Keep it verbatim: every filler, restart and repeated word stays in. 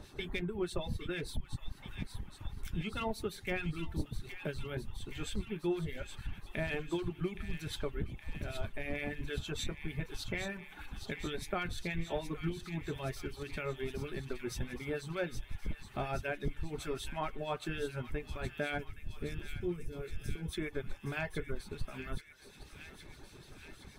you can do is also this. You can also scan Bluetooth as well. So just simply go here and go to Bluetooth Discovery uh, and just, just simply hit scan. It will start scanning all the Bluetooth devices which are available in the vicinity as well. Uh, that includes your smartwatches and things like that. It includes the associated M A C addresses. I'm not